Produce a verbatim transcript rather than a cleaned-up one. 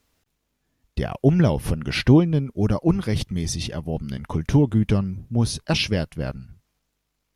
Der Umlauf von gestohlenen oder unrechtmäßig erworbenen Kulturgütern muss erschwert werden.